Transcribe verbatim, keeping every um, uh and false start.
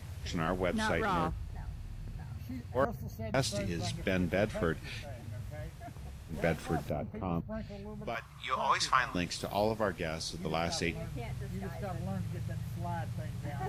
on our website. Not raw. Or guest is Ben Bedford, bedford dot com. But you'll always find links to all of our guests at the last eight. You just got to learn to get that slide thing down.